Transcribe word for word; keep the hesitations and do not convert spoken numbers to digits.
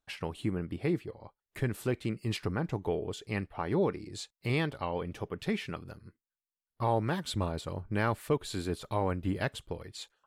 rational human behavior, conflicting instrumental goals and priorities, and our interpretation of them. Our Maximizer now focuses its R and D exploits